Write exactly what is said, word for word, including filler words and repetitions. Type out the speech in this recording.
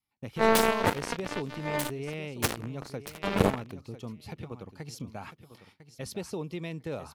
네, 계속해서 에스비에스 온디맨드의 이 능력살 특별 영화들도 좀 살펴보도록 하겠습니다. 에스비에스 온디맨드